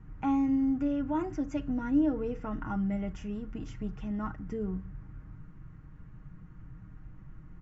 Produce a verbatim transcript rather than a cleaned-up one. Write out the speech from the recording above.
And they want to take money away from our military, which we cannot do.